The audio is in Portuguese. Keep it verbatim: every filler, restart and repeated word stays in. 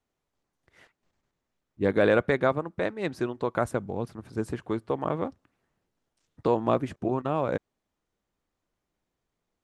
E a galera pegava no pé mesmo. Se não tocasse a bola, se não fizesse essas coisas, tomava, tomava esporro na hora.